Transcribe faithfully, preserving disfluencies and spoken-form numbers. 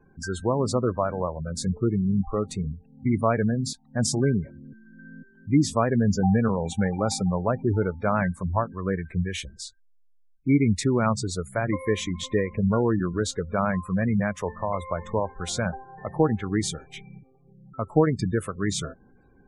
as well as other vital elements including lean protein, B vitamins, and selenium. These vitamins and minerals may lessen the likelihood of dying from heart-related conditions. Eating two ounces of fatty fish each day can lower your risk of dying from any natural cause by twelve percent, according to research. According to different research,